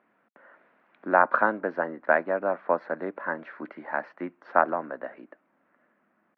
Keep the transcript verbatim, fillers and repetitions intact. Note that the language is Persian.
لبخند بزنید و اگر در فاصله پنج فوتی هستید سلام بدهید.